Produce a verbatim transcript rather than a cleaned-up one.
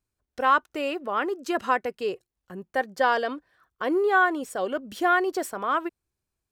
प्राप्ते वाणिज्यभाटके अन्तर्जालम्, अन्यानि सौलभ्यानि च समाविष्टानि।